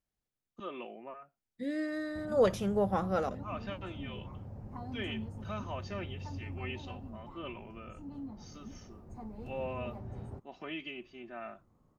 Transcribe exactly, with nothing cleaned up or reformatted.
鹤楼吗？嗯，我听过黄鹤楼。他好像有，对，他好像也写过一首黄鹤楼的诗词，我我回忆给你听一下。